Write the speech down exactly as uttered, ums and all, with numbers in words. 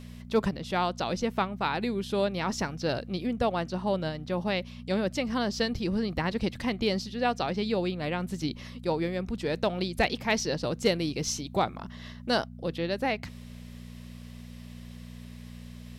就可能需要找一些方法，例如说你要想着你运动完之后呢，你就会拥有健康的身体，或者你等下就可以去看电视，就是要找一些诱因来让自己有源源不绝的动力，在一开始的时候建立一个习惯嘛。那我觉得在